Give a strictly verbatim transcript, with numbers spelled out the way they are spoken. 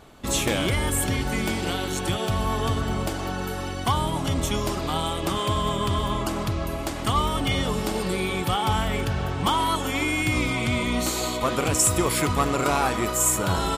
Если ты рожден полным чурбаном, то не унывай, малыш. Подрастешь и понравится.